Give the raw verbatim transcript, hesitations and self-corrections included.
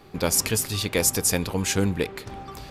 Das christliche Gästezentrum Schönblick.